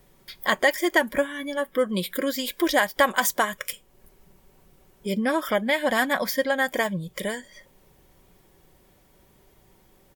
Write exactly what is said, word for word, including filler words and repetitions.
A tak se tam proháněla v bludných kruzích pořád tam a zpátky. Jednoho chladného rána usedla na travní trh